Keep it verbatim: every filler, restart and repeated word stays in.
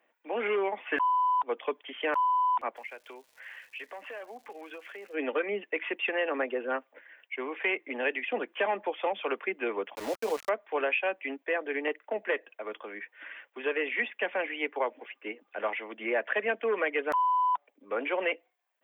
Bonjour, c'est votre opticien à Pontchâteau. J'ai pensé à vous pour vous offrir une remise exceptionnelle en magasin. Je vous fais une réduction de quarante pour cent sur le prix de votre monture au choix pour l'achat d'une paire de lunettes complète à votre vue. Vous avez jusqu'à fin juillet pour en profiter. Alors je vous dis à très bientôt au magasin. Bonne journée.